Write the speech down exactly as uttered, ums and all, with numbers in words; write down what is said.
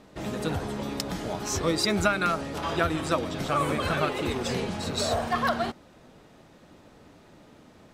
真的不错。哇塞！所以现在呢，压力就在我身上，因为看他踢足球是。